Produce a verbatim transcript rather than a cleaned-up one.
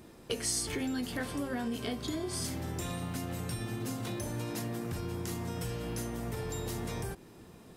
Extremely careful around the edges.